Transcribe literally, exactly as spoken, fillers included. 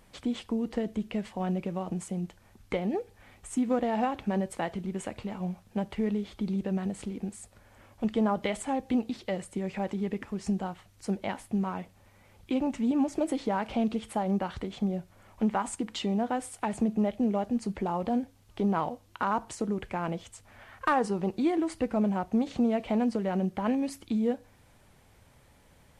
richtig gute, dicke Freunde geworden sind. Denn sie wurde erhört, meine zweite Liebeserklärung. Natürlich die Liebe meines Lebens. Und genau deshalb bin ich es, die euch heute hier begrüßen darf. Zum ersten Mal. Irgendwie muss man sich ja erkenntlich zeigen, dachte ich mir. Und was gibt Schöneres, als mit netten Leuten zu plaudern? Genau, absolut gar nichts. Also, wenn ihr Lust bekommen habt, mich näher kennenzulernen, dann müsst ihr